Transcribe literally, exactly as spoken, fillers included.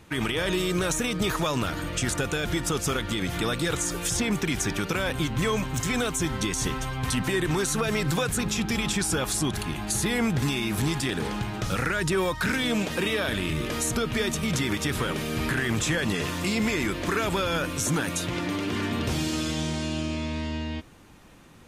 Реалии на средних волнах. Частота пятьсот сорок девять килогерц в семь тридцать утра и днем в двенадцать десять. Теперь мы с вами двадцать четыре часа в сутки, семь дней в неделю. Радио Крым Реалии сто пять и девять эф эм. Крымчане имеют право знать.